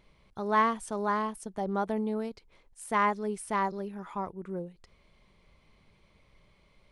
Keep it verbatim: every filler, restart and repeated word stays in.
Alas, alas, if thy mother knew it, sadly, sadly her heart would rue it.